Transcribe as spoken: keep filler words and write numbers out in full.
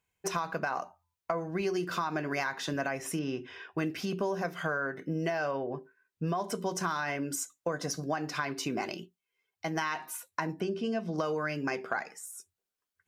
talk about a really common reaction that I see when people have heard no multiple times or just one time too many. And that's, I'm thinking of lowering my price.